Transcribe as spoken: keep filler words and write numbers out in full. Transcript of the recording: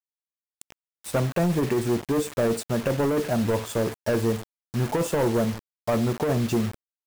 Sometimes it is replaced by its metabolite ambrexol as a mucosol one or mucoangin.